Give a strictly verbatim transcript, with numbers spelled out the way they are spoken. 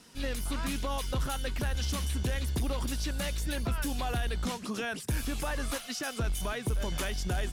nimmst und überhaupt noch an eine kleine Chance denkst, Bruder, auch nicht im nächsten Leben bist du mal eine Konkurrenz. Wir beide sind nicht ansatzweise vom gleichen Eisen.